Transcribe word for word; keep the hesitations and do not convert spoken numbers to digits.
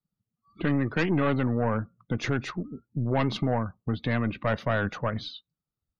During the Great Northern War, the church once more was damaged by fire twice.